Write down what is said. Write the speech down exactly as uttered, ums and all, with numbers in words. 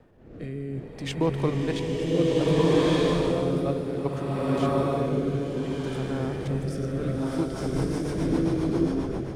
תשבות כל הנשק, תשבות לא קשור לנשק, תחנה, עכשיו תעשה את זה להתנפות,